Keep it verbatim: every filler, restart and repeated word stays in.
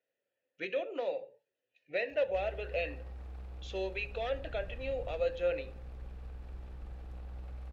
We don't know when the war will end, so we can't continue our journey.